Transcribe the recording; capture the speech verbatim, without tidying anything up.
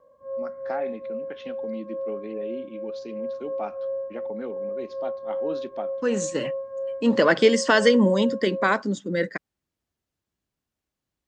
Uma carne que eu nunca tinha comido e provei aí e gostei muito foi o pato. Já comeu alguma vez pato? Arroz de pato. Pois é. Então, aqui eles fazem muito, tem pato no supermercado.